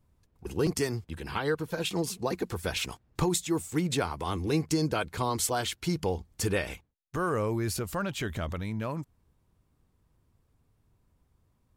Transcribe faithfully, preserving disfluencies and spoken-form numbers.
With LinkedIn, you can hire professionals like a professional. Post your free job on linkedin dot com slash people today. Burrow is a furniture company known